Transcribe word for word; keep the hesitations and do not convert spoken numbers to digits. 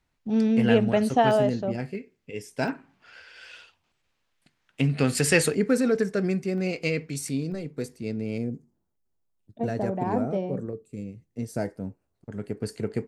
Mm, El bien almuerzo, pues pensado en el eso. viaje está. Entonces eso. Y pues el hotel también tiene eh, piscina y pues tiene playa privada, por Restaurante. lo que, exacto, por lo que pues creo que